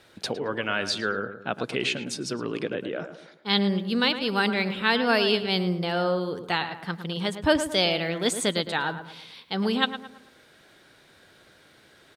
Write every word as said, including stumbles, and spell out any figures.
to organize your applications is a really good idea. And you might be wondering, how do I even know that a company has posted or listed a job? And we have